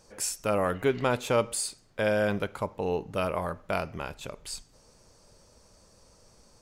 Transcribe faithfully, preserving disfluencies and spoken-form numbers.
that are good matchups and a couple that are bad matchups.